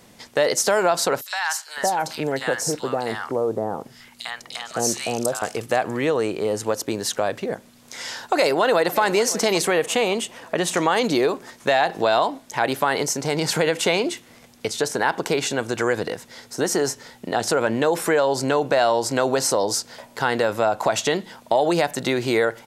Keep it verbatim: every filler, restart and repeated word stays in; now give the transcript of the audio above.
that it started off sort of fast and then fast, sort of tapered down, taper down and slow down. And, and let's and, see and let's uh, if that really is what's being described here. Okay, well anyway, to find the instantaneous rate of change, I just remind you that, well, how do you find instantaneous rate of change? It's just an application of the derivative. So this is sort of a no frills, no bells, no whistles kind of uh, question. All we have to do here